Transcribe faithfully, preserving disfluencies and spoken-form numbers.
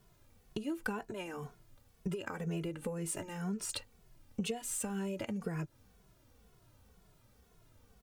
"You've got mail," the automated voice announced. Jess sighed and grabbed